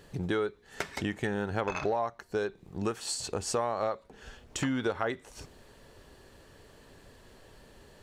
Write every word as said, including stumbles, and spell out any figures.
You can do it. You can have a block that lifts a saw up to the height